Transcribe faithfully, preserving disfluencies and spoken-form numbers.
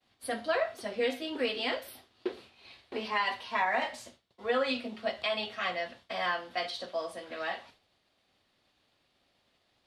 simpler. So here's the ingredients. We have carrots. Really, you can put any kind of um, vegetables into it.